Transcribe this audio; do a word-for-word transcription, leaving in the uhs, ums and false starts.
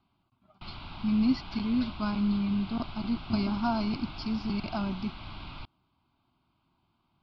Minisitiri Rwankendo ariko yahaye icyizere abadepite